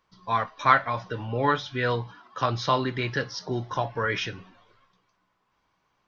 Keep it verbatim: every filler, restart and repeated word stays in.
are part of the Mooresville Consolidated School Corporation.